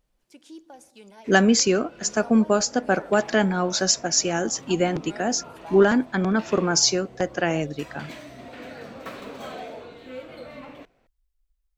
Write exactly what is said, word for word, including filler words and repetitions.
La missió està composta per quatre naus espacials idèntiques volant en una formació tetraèdrica.